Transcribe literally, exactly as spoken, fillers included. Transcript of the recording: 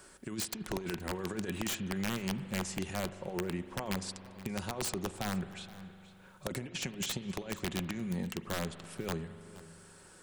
It was stipulated, however, that he should remain, as he had already promised, in the house of the founders, a condition which seemed likely to doom the enterprise to failure.